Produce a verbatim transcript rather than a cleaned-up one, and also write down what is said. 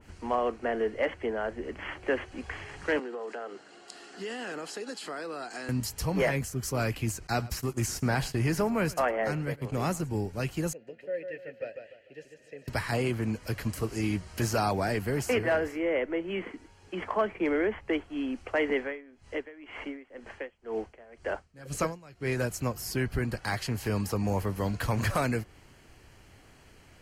mild-mannered espionage. It's just extremely well done. Yeah, and I've seen the trailer, and Tom yeah. Hanks looks like he's absolutely smashed it. He's almost oh, yeah, unrecognisable. Definitely. Like, he doesn't look very different, but he just seems to behave in a completely bizarre way. Very serious. He does, yeah. I mean, he's he's quite humorous, but he plays a very a very serious and professional character. Now, for someone like me that's not super into action films, I'm more of a rom-com kind of